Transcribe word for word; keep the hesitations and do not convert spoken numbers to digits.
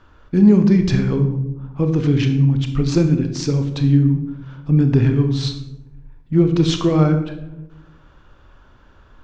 In your detail of the vision which presented itself to you amid the hills, you have described